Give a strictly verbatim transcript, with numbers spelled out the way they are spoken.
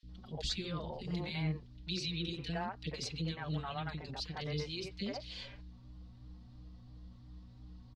opció independent visibilitat, perquè sé que hi ha alguna dona que encapçala les llistes.